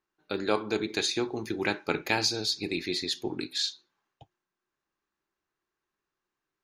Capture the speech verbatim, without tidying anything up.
El lloc d'habitació configurat per cases i edificis públics.